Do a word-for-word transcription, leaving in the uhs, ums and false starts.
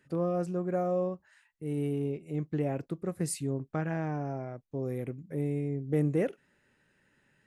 ¿Tú has logrado eh, emplear tu profesión para poder eh, vender?